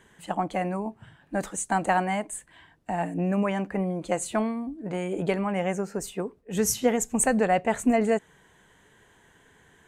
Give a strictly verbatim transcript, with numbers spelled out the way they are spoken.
différents canaux, notre site internet, euh, nos moyens de communication, les, également les réseaux sociaux. Je suis responsable de la personnalisation